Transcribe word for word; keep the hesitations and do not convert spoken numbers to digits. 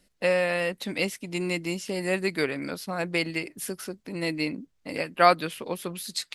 Ee, tüm eski dinlediğin şeyleri de göremiyorsun. Hani belli sık sık dinlediğin e, radyosu, osu busu